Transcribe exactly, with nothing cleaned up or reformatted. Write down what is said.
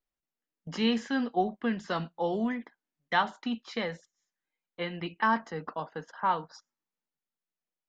Jason opened some old, dusty chests in the attic of his house.